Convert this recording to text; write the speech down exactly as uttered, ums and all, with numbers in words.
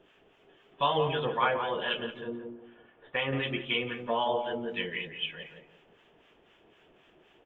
Following his arrival at Edmonton, Stanley became involved in the dairy industry.